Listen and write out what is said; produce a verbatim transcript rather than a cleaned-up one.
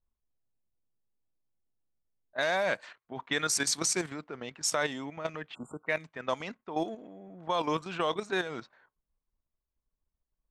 É, porque não sei se você viu também que saiu uma notícia que a Nintendo aumentou o valor dos jogos deles.